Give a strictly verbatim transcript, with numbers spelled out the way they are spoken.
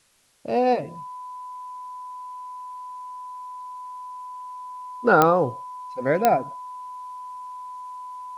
É, não, isso é verdade.